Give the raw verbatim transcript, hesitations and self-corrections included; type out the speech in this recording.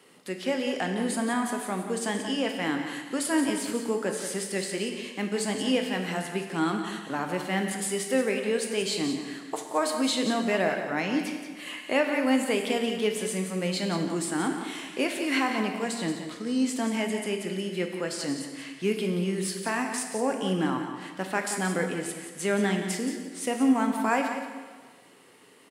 To Kelly, a news announcer from Busan E F M. Busan is Fukuoka's sister city, and Busan E F M has become Love F M's sister radio station. Of course, we should know better, right? Every Wednesday, Kelly gives us information on Busan. If you have any questions, please don't hesitate to leave your questions. You can use fax or email. The fax number is zero nine two, seven one five